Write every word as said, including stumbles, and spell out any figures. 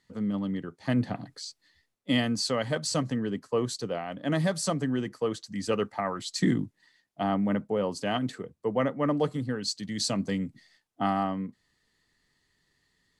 seven millimeter Pentax. And so I have something really close to that. And I have something really close to these other powers too, um, when it boils down to it. But what, what I'm looking here is to do something um,